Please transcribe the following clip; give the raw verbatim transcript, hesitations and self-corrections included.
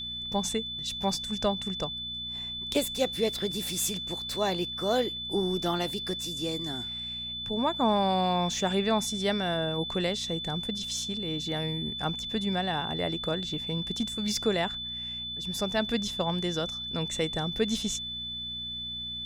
penser. Je pense tout le temps, tout le temps. Qu'est-ce qui a pu être difficile pour toi à l'école ou dans la vie quotidienne ? Pour moi, quand je suis arrivée en sixième euh, au collège, ça a été un peu difficile et j'ai eu un petit peu du mal à aller à l'école. J'ai fait une petite phobie scolaire. Je me sentais un peu différente des autres, donc ça a été un peu difficile.